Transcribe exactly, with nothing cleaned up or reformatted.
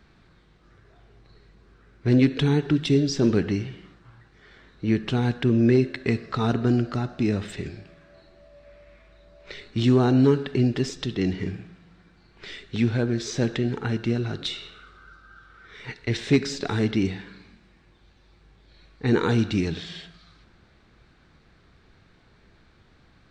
When you try to change somebody, you try to make a carbon copy of him. You are not interested in him. You have a certain ideology, a fixed idea, an ideal.